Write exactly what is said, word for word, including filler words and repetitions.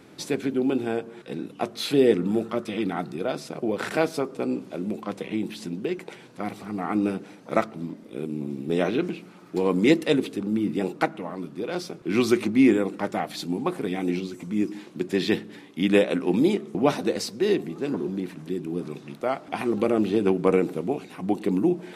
يستفيد منها الأطفال المنقطعين عن الدراسة وخاصة المنقطعين في سن بكر. تعرف احنا عندنا رقم ما يعجبش، ومئة ألف تلميذ ينقطعوا عن الدراسة، جزء كبير ينقطع في سن بكر، يعني جزء كبير باتجاه إلى الأمية. واحدة أسباب إذن الأمية في البلاد وهذا الانقطاع. احنا البرنامج هذا هو برنامج طموح نحبوا نكملوه.